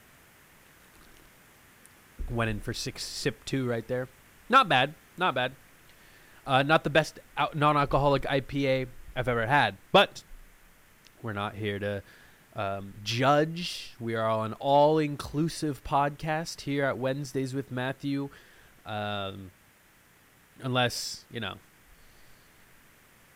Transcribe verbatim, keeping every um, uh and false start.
Went in for six sip two right there. Not bad. Not bad. Uh, not the best out- non-alcoholic I P A I've ever had. But we're not here to um, judge. We are an all-inclusive podcast here at Wednesdays with Matthew. Um, unless, you know,